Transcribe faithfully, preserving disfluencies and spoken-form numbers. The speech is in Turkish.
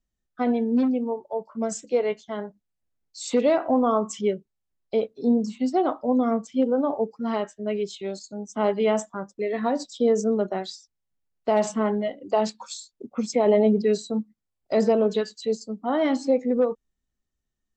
Hani minimum okuması gereken süre on altı yıl. E, düşünsene on altı yılını okul hayatında geçiriyorsun. Sadece yaz tatilleri hariç ki yazın da ders. Dershane, ders kurs, kurs yerlerine gidiyorsun. Özel hoca tutuyorsun falan. Yani sürekli bir